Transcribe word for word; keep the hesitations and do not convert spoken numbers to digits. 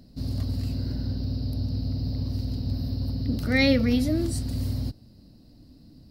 Gray reasons?